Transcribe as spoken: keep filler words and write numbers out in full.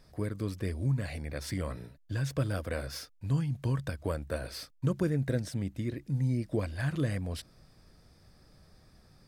recuerdos de una generación. Las palabras, no importa cuántas, no pueden transmitir ni igualar la emoción